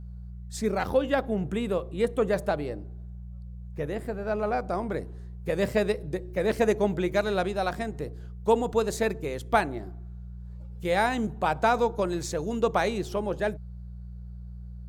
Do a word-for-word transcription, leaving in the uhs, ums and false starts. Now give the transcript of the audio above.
Si Rajoy ya ha cumplido y esto ya está bien, que deje de dar la lata, hombre, que deje de, de, que deje de complicarle la vida a la gente. ¿Cómo puede ser que España, que ha empatado con el segundo país, somos ya el